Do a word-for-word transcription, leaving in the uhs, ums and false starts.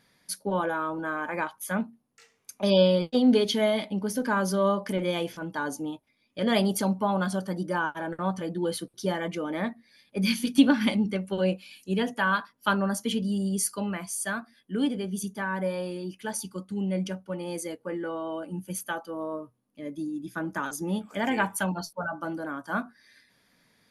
scuola una ragazza e invece in questo caso crede ai fantasmi. E allora inizia un po' una sorta di gara, no? Tra i due su chi ha ragione, ed effettivamente poi in realtà fanno una specie di scommessa. Lui deve visitare il classico tunnel giapponese, quello infestato eh, di, di fantasmi, okay. E la ragazza ha una scuola abbandonata.